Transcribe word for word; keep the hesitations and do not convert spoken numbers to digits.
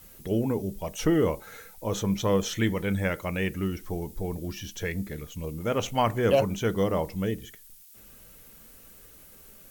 droneoperatør, og som så slipper den her granat løs på, på en russisk tank eller sådan noget. Men hvad er der smart ved at ja. få den til at gøre det automatisk?